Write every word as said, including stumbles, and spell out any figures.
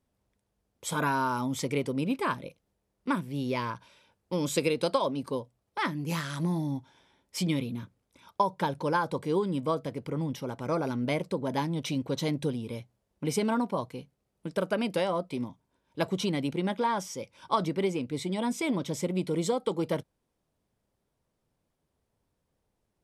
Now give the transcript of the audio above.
Sarà un segreto militare. Ma via, un segreto atomico. Andiamo. Signorina, ho calcolato che ogni volta che pronuncio la parola Lamberto guadagno cinquecento lire. Le sembrano poche? Il trattamento è ottimo. La cucina è di prima classe. Oggi, per esempio, il signor Anselmo ci ha servito risotto coi tartuffi.